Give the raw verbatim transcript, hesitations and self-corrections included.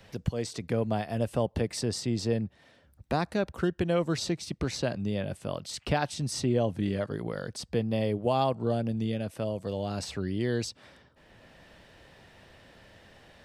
the place to go. My N F L picks this season back up, creeping over sixty percent in the N F L. Just catching C L V everywhere. It's been a wild run in the N F L over the last three years.